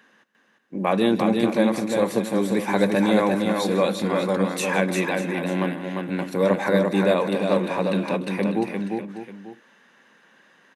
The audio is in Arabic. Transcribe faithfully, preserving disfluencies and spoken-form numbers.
بعدين انت ممكن تلاقي نفسك صرفت الفلوس دي في حاجة تانية، وفي نفس الوقت ما جربتش حاجة جديدة. يعني عموما انك تجرب حاجة جديدة او تحضر لحد انت بتحبه